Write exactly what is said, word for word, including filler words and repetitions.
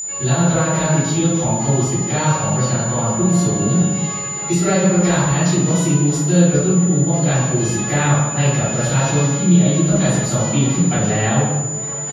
และอัตราการติดเชื้อของโควิด สิบเก้า ของประชากรพุ่งสูงอิสราเอลประกาศแผนฉีดวัคซีนบูสเตอร์กระตุ้นภูมิป้องกันโควิด สิบเก้า ให้กับประชาชนที่มีอายุตั้งแต่สิบสองปีขึ้นไปแล้ว